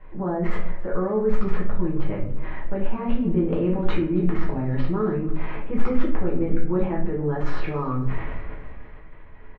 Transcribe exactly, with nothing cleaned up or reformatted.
was the Earl was disappointed, but had he been able to read the squire's mind, his disappointment would have been less strong.